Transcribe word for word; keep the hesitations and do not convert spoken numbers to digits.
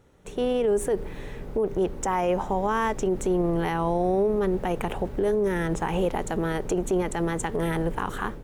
ที่รู้สึกหงุดหงิดใจเพราะว่าจริงๆแล้วมันไปกระทบเรื่องงานสาเหตุอาจจะมาจริงๆอาจจะมาจากงานหรือเปล่าคะ